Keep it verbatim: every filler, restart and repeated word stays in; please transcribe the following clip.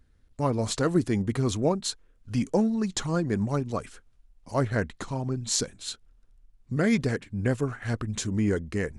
I lost everything because once, the only time in my life, I had common sense. May that never happen to me again.